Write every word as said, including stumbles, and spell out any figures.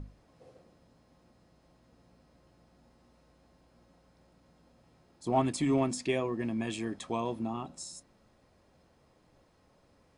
So on the two to one scale, we're going to measure twelve knots.